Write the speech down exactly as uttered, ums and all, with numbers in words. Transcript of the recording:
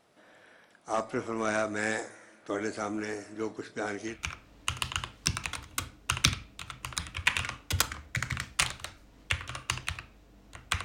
आपने फरमाया मैं तुम्हारे सामने जो कुछ बयान की